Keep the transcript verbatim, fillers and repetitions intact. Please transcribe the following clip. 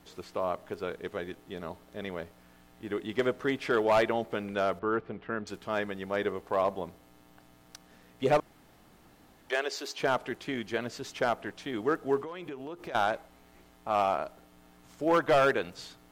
to stop because I, if I, you know, anyway, you do, you give a preacher a wide open uh, berth in terms of time, and you might have a problem. If you have Genesis chapter two, Genesis chapter two, we're we're going to look at uh, four gardens